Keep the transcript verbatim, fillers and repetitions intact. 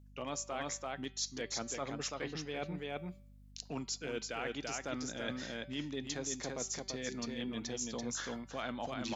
Donnerstag, Donnerstag mit der Kanzlerin besprechen werden. werden. Und, äh, und da, äh, geht, da es dann, geht es dann äh, neben den neben Testkapazitäten und neben den Testungen vor allem auch um die